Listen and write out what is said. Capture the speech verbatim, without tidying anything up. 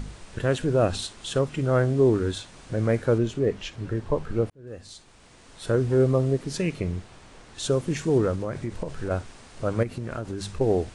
But as with us, self-denying rulers may make others rich and be popular for this. So here among the Kosekin, a selfish ruler might be popular by making others poor.